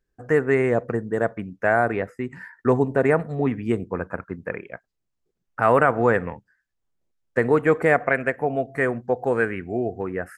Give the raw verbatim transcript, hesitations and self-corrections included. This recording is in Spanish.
de aprender a pintar y así, lo juntaría muy bien con la carpintería. Ahora, bueno, tengo yo que aprender como que un poco de dibujo y así.